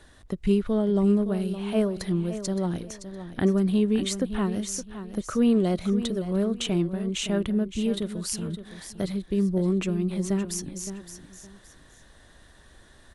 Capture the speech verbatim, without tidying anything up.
The people along the way hailed him with delight, and when he reached the palace, the queen led him to the royal chamber and showed him a beautiful son that had been born during his absence.